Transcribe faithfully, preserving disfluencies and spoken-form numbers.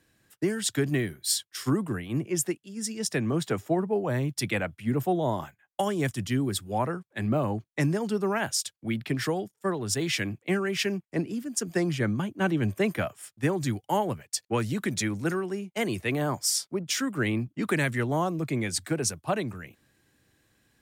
There's good news. TruGreen is the easiest and most affordable way to get a beautiful lawn. All you have to do is water and mow, and they'll do the rest. Weed control, fertilization, aeration, and even some things you might not even think of. They'll do all of it, while you can do literally anything else. With TruGreen, you can have your lawn looking as good as a putting green.